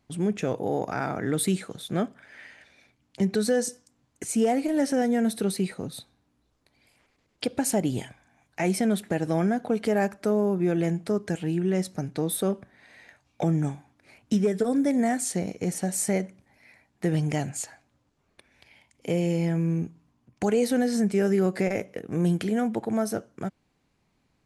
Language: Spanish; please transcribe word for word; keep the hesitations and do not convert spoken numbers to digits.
mucho o a los hijos, ¿no? Entonces, si alguien le hace daño a nuestros hijos, ¿qué pasaría? ¿Ahí se nos perdona cualquier acto violento, terrible, espantoso o no? ¿Y de dónde nace esa sed de venganza? Eh, por eso en ese sentido digo que me inclino un poco más a, a